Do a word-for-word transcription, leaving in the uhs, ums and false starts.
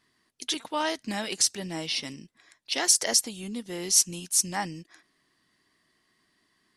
It required no explanation, just as the universe needs none